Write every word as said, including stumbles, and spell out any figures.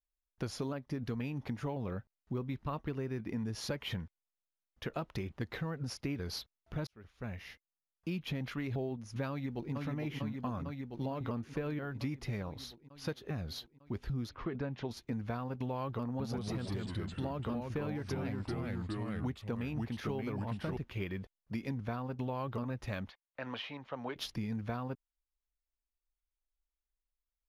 The selected domain controller will be populated in this section. To update the current status, press refresh. Each entry holds valuable information on logon failure details, such as with whose credentials invalid logon was attempted, logon failure time, which domain controller authenticated the invalid logon attempt, and machine from which the invalid